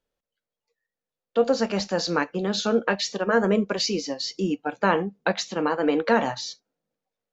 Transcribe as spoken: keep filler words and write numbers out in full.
Totes aquestes màquines són extremadament precises i, per tant, extremadament cares.